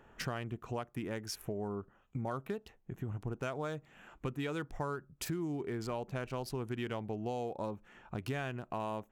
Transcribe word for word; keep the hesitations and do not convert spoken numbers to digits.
trying to collect the eggs for market, if you want to put it that way. But the other part too is I'll attach also a video down below of, again, of